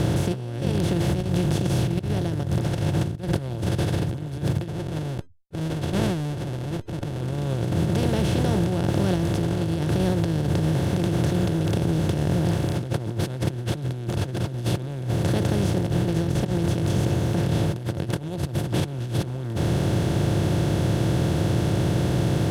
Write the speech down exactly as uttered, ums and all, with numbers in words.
C'est je fais du tissu à la main. Des machines en bois, voilà, il n'y a rien de, de, d'électrique, de mécanique, euh, voilà. Très traditionnel, les anciens métiers à tisser. Voilà. Comment ça fonctionne justement une...